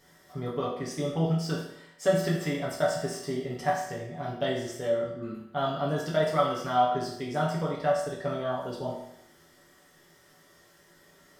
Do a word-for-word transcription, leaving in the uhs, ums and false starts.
from your book is the importance of sensitivity and specificity in testing and Bayes' theorem. Mm. Um, and there's debate around this now because of these antibody tests that are coming out. There's one